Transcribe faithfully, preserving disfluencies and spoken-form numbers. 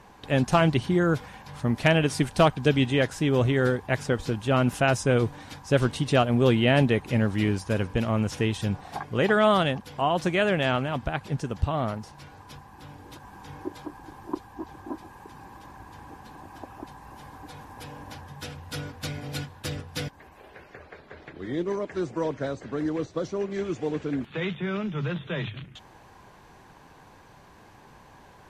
And time to hear from candidates who've talked to W G X C. We'll hear excerpts of John Faso, Zephyr Teachout, and Will Yandick interviews that have been on the station later on. And all together now, now back into the pond. We interrupt this broadcast to bring you a special news bulletin. Stay tuned to this station.